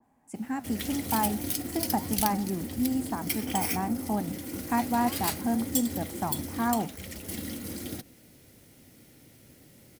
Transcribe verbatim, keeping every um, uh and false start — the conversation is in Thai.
สิบห้า ปีขึ้นไปซึ่งปัจจุบันอยู่ที่ สามจุดแปด ล้านคนคาดว่าจะเพิ่มขึ้นเกือบสองเท่า